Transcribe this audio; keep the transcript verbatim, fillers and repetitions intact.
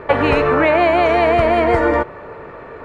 He grinned.